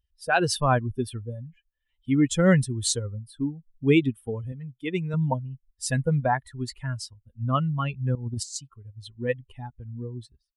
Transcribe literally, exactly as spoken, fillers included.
Satisfied with this revenge, he returned to his servants, who waited for him, and giving them money, sent them back to his castle, that none might know the secret of his red cap and roses.